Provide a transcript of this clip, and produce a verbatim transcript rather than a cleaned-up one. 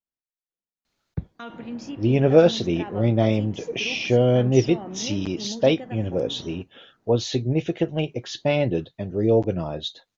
The university, renamed Chernivtsi State University, was significantly expanded and reorganized.